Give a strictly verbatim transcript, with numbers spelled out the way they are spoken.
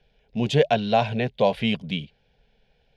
مجھے اللہ نے توفیق دی۔